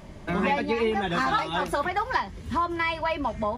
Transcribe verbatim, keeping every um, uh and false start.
Vậy vậy, à, phải thật sự phải đúng là hôm nay quay một bộ